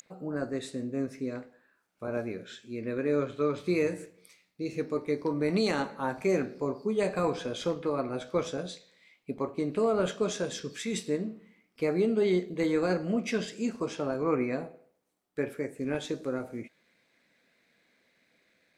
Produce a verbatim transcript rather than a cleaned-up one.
una descendencia para Dios. Y en Hebreos dos diez dice, porque convenía a aquel por cuya causa son todas las cosas, y por quien todas las cosas subsisten, que habiendo de llevar muchos hijos a la gloria, perfeccionarse por aflicción.